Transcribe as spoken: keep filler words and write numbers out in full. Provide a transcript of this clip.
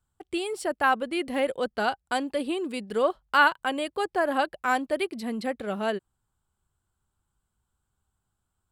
तीन शताब्दी धरि ओतय अन्तहीन विद्रोह आ अनेको तरहक आन्तरिक झंझट रहल।